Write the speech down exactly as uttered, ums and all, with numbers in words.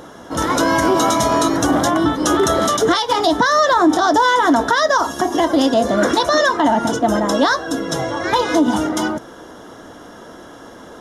はい、じゃあね、パオロンとドアラのカード、こちらプレゼントですね。パオロンから渡してもらうよ。はいはいはい。